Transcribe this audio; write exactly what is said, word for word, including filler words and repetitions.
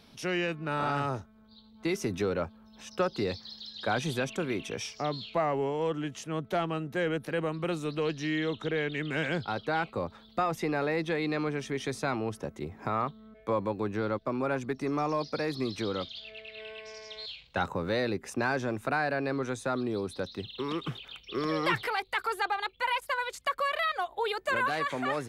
Čujedna. A, ti si, Đuro. Što ti je? Kaži zašto vičeš. A Pavo, odlično, taman tebe, trebam brzo dođi i okreni me. A tako, pao si na leđa i ne možeš više sam ustati, ha? Pobogu, Đuro, pa moraš biti malo oprezni, Đuro. Tako velik, snažan frajera ne može sam ni ustati. Mm, mm. Dakle, tako zabavna predstava već tako rano ujutro. No daj, pomozi.